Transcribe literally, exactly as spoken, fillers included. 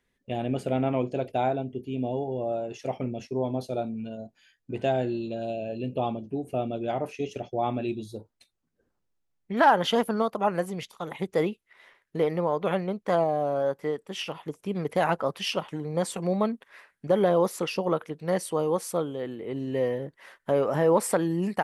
يعني مثلا انا قلت لك تعالى انتوا تيم اهو، آه، اشرحوا المشروع مثلا، آه، بتاع ال- آه، اللي انتوا عملتوه، فما بيعرفش يشرح هو عمل ايه بالظبط. لا انا شايف ان هو طبعا لازم يشتغل الحته دي، لان موضوع ان انت ت- تشرح للتيم بتاعك او تشرح للناس عموما، ده اللي هيوصل شغلك للناس، وهيوصل ال ال هي- هيوصل اللي انت